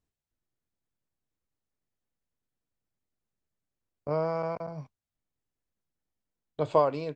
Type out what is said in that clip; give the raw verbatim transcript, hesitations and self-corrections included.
Ah, da farinha.